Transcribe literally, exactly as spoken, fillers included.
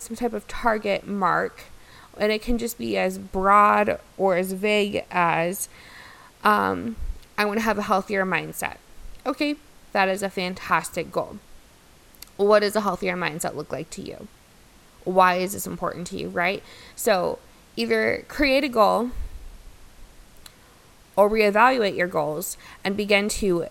some type of target mark, and it can just be as broad or as vague as, um, I want to have a healthier mindset. Okay, that is a fantastic goal. What does a healthier mindset look like to you? Why is this important to you, right? So either create a goal or reevaluate your goals and begin to